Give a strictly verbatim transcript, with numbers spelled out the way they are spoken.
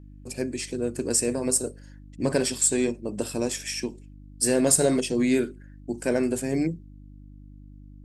ما تحبش كده، تبقى سايبها مثلا مكنة شخصية ما تدخلهاش في الشغل، زي مثلا مشاوير والكلام ده، فاهمني؟